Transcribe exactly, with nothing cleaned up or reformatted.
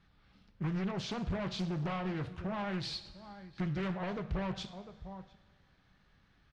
When you know some parts of the body of Christ condemn other parts